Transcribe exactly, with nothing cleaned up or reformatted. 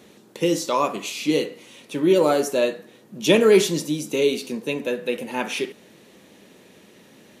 pissed off as shit to realize that generations these days can think that they can have shit